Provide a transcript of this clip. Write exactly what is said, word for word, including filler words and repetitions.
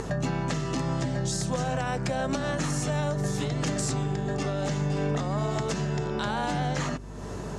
Just what I got myself into, but all I